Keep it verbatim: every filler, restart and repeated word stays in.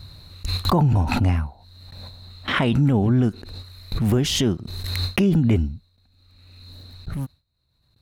con ngọt ngào, hãy nỗ lực với sự kiên định.